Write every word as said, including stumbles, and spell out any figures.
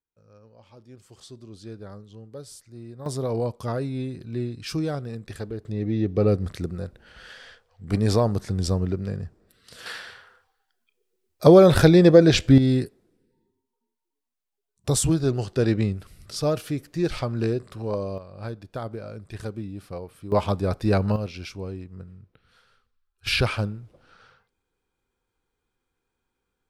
واحد ينفخ صدره زيادة عن اللزوم بس لنظرة واقعية لشو يعني انتخابات نيابية ببلد مثل لبنان بنظام مثل النظام اللبناني. اولا خليني بلش بتصويت المغتربين. صار في كتير حملات وهيدي تعبئة انتخابية، ففي واحد يعطيها مارج شوي من الشحن